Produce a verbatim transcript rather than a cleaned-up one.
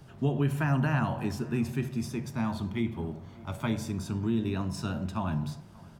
What we've found out is that these fifty-six thousand people are facing some really uncertain times.